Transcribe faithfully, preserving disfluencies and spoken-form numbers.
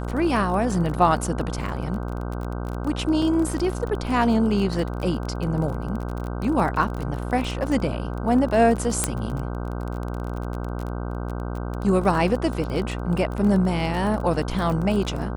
three hours in advance of the battalion, which means that if the battalion leaves at eight in the morning, you are up in the fresh of the day when the birds are singing. You arrive at the village and get from the mayor or the town major